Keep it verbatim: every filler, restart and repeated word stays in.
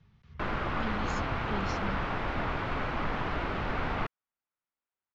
Приз песня.